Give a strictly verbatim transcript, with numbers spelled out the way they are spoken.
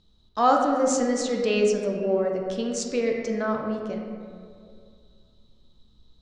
All through the sinister days of the war, the king's spirit did not weaken.